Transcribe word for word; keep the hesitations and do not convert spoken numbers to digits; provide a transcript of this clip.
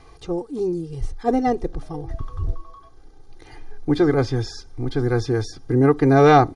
Cho Íñiguez. Adelante, por favor. Muchas gracias, muchas gracias. Primero que nada,